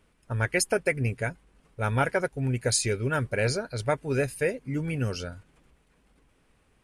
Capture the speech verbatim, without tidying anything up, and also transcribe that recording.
Amb aquesta tècnica, la marca de comunicació d'una empresa es va poder fer lluminosa.